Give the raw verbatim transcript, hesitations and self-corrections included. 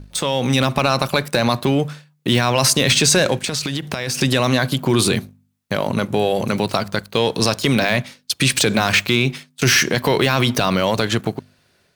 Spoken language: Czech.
co mě napadá takhle k tématu, já vlastně ještě se občas lidi ptají, jestli dělám nějaký kurzy, jo, nebo, nebo tak, tak to zatím ne, spíš přednášky, což jako já vítám, jo, takže pokud